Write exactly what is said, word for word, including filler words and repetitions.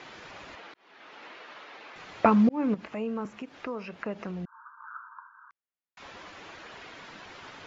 По-моему, твои мозги тоже к этому.